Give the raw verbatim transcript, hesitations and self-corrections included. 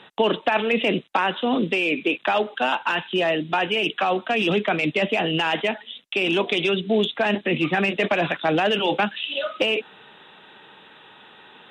cortarles el paso de, de Cauca hacia el Valle del Cauca y lógicamente hacia el Naya, que es lo que ellos buscan precisamente para sacar la droga. Eh,